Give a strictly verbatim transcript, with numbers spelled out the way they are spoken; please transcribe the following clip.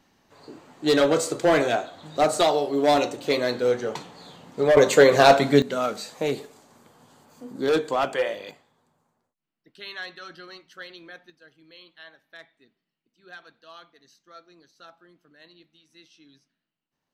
you know, what's the point of that? That's not what we want at the K nine Dojo. We want to train happy, good dogs. Hey, good puppy. The K nine Dojo Incorporated training methods are humane and effective. If you have a dog that is struggling or suffering from any of these issues,